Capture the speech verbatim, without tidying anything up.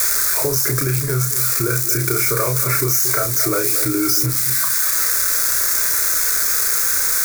ausgeglichen ist, lässt sich der Schraubverschluss ganz leicht lösen.